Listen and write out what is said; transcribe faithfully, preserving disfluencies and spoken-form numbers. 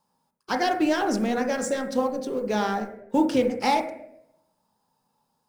I got to be honest, man. I got to say I'm talking to a guy who can act